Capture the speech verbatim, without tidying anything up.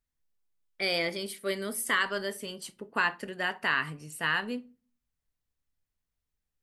É, a gente foi no sábado, assim, tipo quatro da tarde, sabe?